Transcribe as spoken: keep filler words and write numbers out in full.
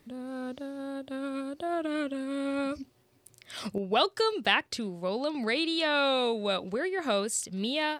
Da, da, da, da, da, da. Welcome back to Roll'em Radio. We're your hosts, Mia,